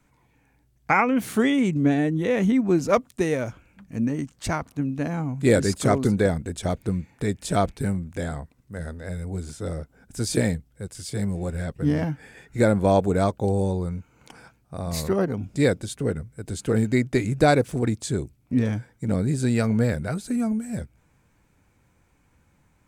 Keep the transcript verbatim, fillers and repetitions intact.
Alan Freed, man, yeah, he was up there, and they chopped him down. Yeah, they chopped him down. They chopped him. They chopped him down, man, and it was. Uh, it's a shame. It's a shame of what happened. Yeah, he got involved with alcohol and uh, destroyed him. Yeah, destroyed him. It destroyed him. They, they, he died at forty-two. Yeah, you know, he's a young man. That was a young man.